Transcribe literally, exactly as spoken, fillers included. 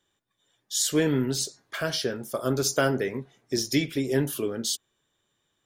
Swym's passion for understanding is deeply influenced